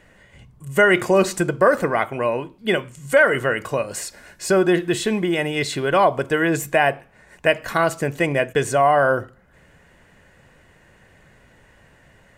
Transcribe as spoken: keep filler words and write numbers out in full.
very close to the birth of rock and roll, you know, very, very close. So there, there shouldn't be any issue at all. But there is that that constant thing, that bizarre